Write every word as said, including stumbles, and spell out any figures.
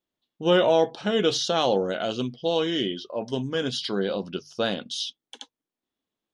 They are paid a salary as employees of the Ministry of Defence.